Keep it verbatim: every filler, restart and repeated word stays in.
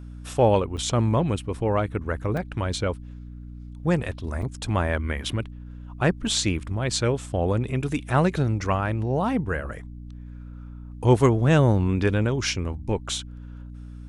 fall it was some moments before I could recollect myself, when at length, to my amazement, I perceived myself fallen into the Alexandrine library, overwhelmed in an ocean of books.